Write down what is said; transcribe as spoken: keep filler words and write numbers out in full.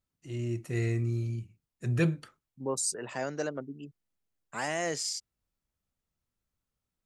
ايه تاني؟ الدب. بص الحيوان ده لما بيجي. عاش.